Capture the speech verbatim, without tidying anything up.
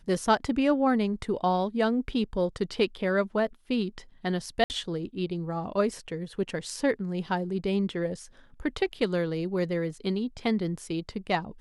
This ought to be a warning to all young people to take care of wet feet, and especially eating raw oysters, which are certainly highly dangerous, particularly where there is any tendency to gout.